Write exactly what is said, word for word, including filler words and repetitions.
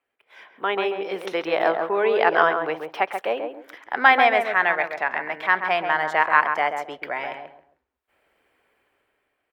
My name is Lydia El-Khoury and I'm with TextGate. And my name is Hannah Richter. I'm the campaign manager at Dare to be Grey.